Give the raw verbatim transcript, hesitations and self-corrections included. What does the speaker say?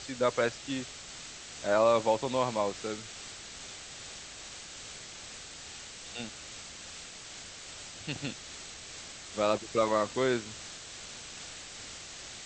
se dá, parece que ela volta ao normal, sabe? Hum. Vai lá procurar alguma coisa?